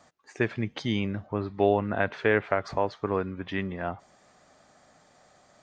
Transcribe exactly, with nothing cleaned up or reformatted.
Stephanie Keene was born at Fairfax Hospital in Virginia.